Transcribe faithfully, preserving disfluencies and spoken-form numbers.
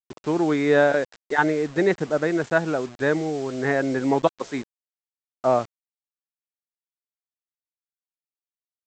دكتور، ويعني الدنيا تبقى باينه سهله قدامه، وان هي ان الموضوع بسيط. اه